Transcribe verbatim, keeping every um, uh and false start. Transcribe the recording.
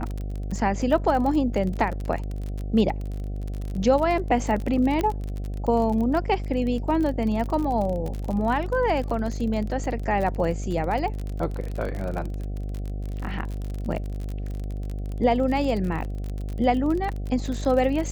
O sea, sí lo podemos intentar, pues. Mira, yo voy a empezar primero con uno que escribí cuando tenía como, como algo de conocimiento acerca de la poesía, ¿vale? Ok, está bien, adelante. Ajá, bueno. La luna y el mar. La luna, en su soberbia